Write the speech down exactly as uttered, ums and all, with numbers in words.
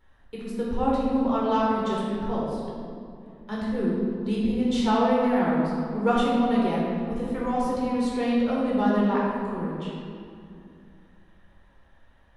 It was the party whom Arlach had just repulsed, and who, leaping and showering their arrows, were rushing on again with a ferocity restrained only by their lack of courage.